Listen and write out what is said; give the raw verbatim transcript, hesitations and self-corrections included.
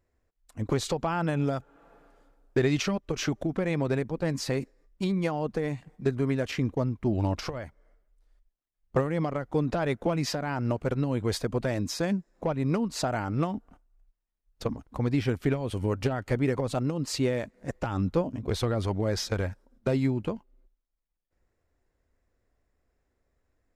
In questo panel delle diciotto ci occuperemo delle potenze ignote del duemilacinquantuno, cioè proveremo a raccontare quali saranno per noi queste potenze, quali non saranno. Insomma, come dice il filosofo, già capire cosa non si è è tanto, in questo caso può essere d'aiuto.